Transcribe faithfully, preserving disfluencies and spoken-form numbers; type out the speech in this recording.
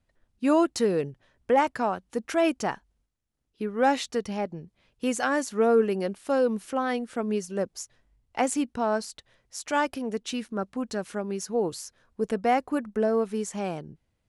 Your turn, Blackheart the traitor!" He rushed at Hadden, his eyes rolling and foam flying from his lips, as he passed, striking the chief Maputa from his horse with a backward blow of his hand.